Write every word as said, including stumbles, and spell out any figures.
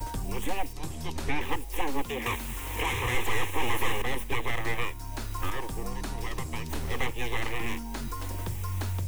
मुझे आपकी बेहद चाहती है। क्या हमारे साथ को नजरअंदाज किया जा रहा है और जिंदगी को ज्यादा पैसे पैदा किए जा रहे हैं।